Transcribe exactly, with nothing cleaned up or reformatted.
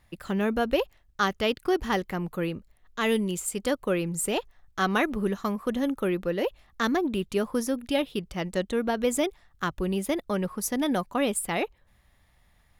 এইখনৰ বাবে আটাইতকৈ ভাল কাম কৰিম আৰু নিশ্চিত কৰিম যে আমাৰ ভুল সংশোধন কৰিবলৈ আমাক দ্বিতীয় সুযোগ দিয়াৰ সিদ্ধান্তটোৰ বাবে যেন আপুনি যেন অনুশোচনা নকৰে ছাৰ।